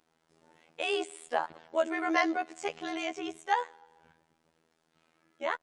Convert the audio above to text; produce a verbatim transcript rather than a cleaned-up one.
Easter. What do we remember particularly at Easter? Yeah?